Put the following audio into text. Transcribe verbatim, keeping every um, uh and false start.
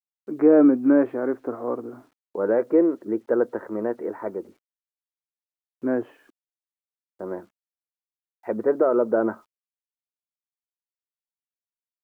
جامد، ماشي، عرفت الحوار ده. ولكن ليك ثلاث تخمينات ايه الحاجة دي. ماشي تمام. تحب تبدأ ولا أبدأ أنا؟